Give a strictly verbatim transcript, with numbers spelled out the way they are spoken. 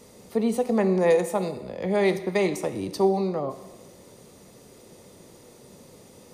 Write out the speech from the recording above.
Fordi så kan man øh, sådan høre ens bevægelser i tonen og